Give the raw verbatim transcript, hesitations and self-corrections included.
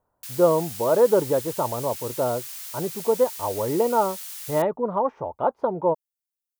एकदम बरे दर्ज्याचें सामान वापरतास आनी तुका तें आवडलें ना हें आयकून हांव शॉकाद सामको.